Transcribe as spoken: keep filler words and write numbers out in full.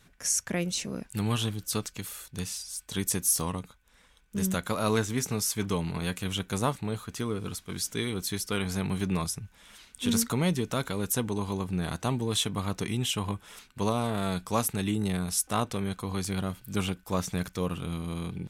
скренчили. Ну, може, відсотків десь тридцять-сорок. Десь mm. так, але, звісно, свідомо. Як я вже казав, ми хотіли розповісти оцю історію взаємовідносин. Через mm. комедію, так, але це було головне. А там було ще багато іншого. Була класна лінія з татом, якого зіграв дуже класний актор